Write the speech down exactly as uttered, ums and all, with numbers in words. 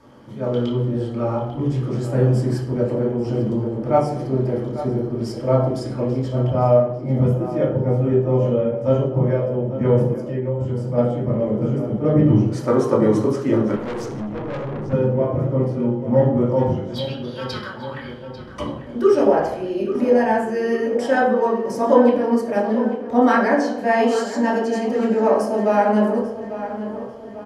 ale również dla ludzi korzystających z Powiatowego Urzędu Pracy, który też pracuje w wsparciu psychologicznym. Ta inwestycja pokazuje to, że Zarząd Powiatu Białostockiego przy wsparciu parlamentarzystów robi dużo. Starosta białostocki Jan Tarkowski. Te łapy w końcu mogły odżyć. Dużo łatwiej. Wiele razy trzeba było osobom niepełnosprawnym pomagać wejść, nawet jeśli to nie była osoba na wód.